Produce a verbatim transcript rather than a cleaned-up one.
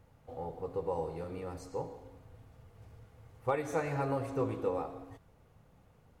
言葉を読みますと、ファリサイ派の人々は